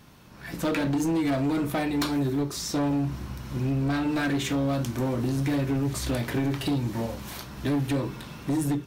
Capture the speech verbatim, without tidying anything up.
I thought that this nigga, I'm gonna find him when he looks so malnourished or what, bro. This guy looks like real king, bro. Don't joke. This is the